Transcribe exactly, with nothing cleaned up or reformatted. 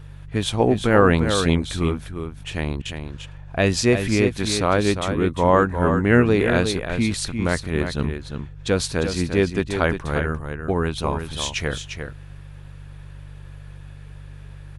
His whole His bearing, whole bearing seemed to have, to have changed, changed, as if as he had decided, decided to regard her merely as a piece of mechanism, mechanism just as just he did as the, he typewriter, did the typewriter or his or office, his office chair. chair.